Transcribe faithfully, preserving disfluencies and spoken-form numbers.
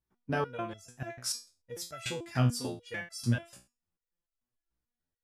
now known as X, and Special Counsel Jack Smith.